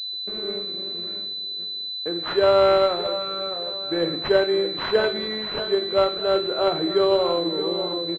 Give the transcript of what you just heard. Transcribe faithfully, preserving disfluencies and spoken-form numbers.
امشب بهترین شبی که قبل از احیا